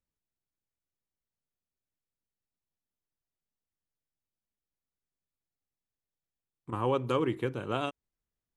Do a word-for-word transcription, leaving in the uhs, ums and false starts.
ما هو الدوري كده، لا.